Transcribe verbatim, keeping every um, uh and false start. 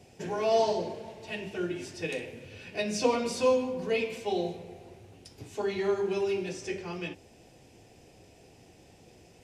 We're all ten thirties today. And so I'm so grateful for your willingness to come and